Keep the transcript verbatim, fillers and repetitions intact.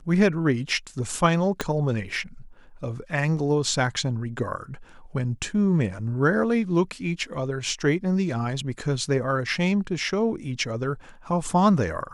We had reached the final culmination of Anglo-Saxon regard, when two men rarely look each other straight in the eyes because they are ashamed to show each other how fond they are.